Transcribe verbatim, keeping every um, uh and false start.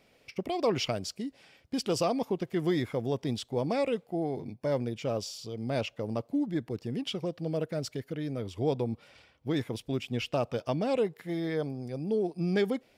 Щоправда, Ольшанський після замаху таки виїхав в Латинську Америку, певний час мешкав на Кубі, потім в інших латиноамериканських країнах, згодом виїхав в Сполучені Штати Америки. Ну, не